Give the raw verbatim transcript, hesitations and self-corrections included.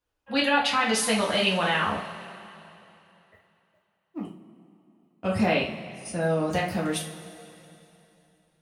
We're not trying to single anyone out. Hmm. Okay, so that covers